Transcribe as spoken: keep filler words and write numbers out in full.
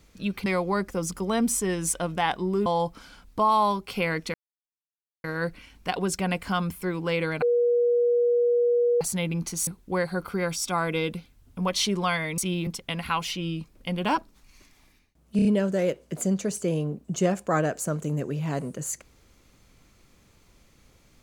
you can work those glimpses of that Lucille Ball character that was going to come through later. And fascinating to see where her career started and what she learned and how she ended up. You know, that it's interesting. Jeff brought up something that we hadn't discussed.